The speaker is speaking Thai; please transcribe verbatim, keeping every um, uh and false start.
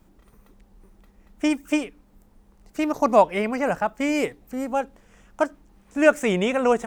พี่พี่พี่เป็นคนบอกเองไม่ใช่เหรอครับพี่พี่ว่าก็เลือกสีนี้กันเลย